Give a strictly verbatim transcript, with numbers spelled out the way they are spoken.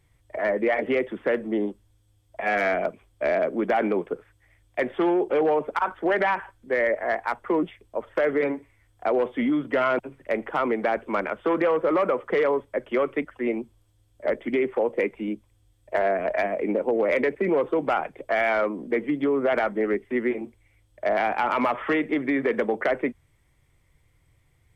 uh, they are here to send me uh, uh, without notice. And so it was asked whether the uh, approach of serving uh, was to use guns and come in that manner. So there was a lot of chaos, a chaotic scene uh, today, four thirty, uh, uh, in the whole way. And the scene was so bad. Um, the videos that I've been receiving, uh, I'm afraid if this is the democratic